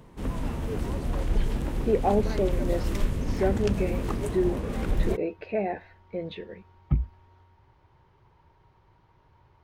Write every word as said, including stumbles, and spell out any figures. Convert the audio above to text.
He also missed several games due to a calf injury.